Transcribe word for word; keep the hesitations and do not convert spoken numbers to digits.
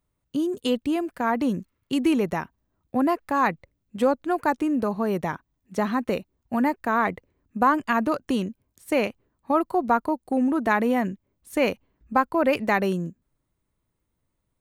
ᱤᱧ A T M card ᱤᱧ ᱤᱫᱤ ᱞᱮᱫᱟ, ᱚᱱᱟ ᱠᱟᱨᱰ ᱡᱚᱛᱱᱚ ᱠᱟᱛᱮᱧ ᱫᱚᱦᱚᱭᱮᱫᱟ ᱡᱟᱦᱟᱸᱛᱮ ᱚᱱᱟ ᱠᱟᱨᱰ ᱵᱟᱝ ᱟᱫᱚᱜ ᱛᱤᱧ ᱥᱮ ᱦᱚᱲᱠᱚ ᱵᱟᱠᱚ ᱠᱩᱢᱲᱩ ᱫᱟᱲᱮᱭᱟᱹᱧ ᱥᱮ ᱵᱟᱠᱚ ᱨᱮᱡ ᱫᱟᱲᱮᱭᱟᱹᱧ ᱾